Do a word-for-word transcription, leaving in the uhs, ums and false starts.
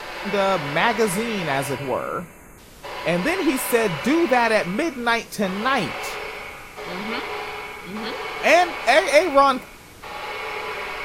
the magazine, as it were. And then he said, do that at midnight tonight. Mm-hmm. Mm-hmm. And Aaron